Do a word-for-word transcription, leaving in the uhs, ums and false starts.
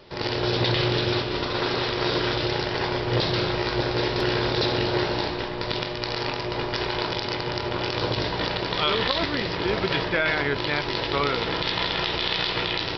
It was pretty stupid just standing out here snapping photos.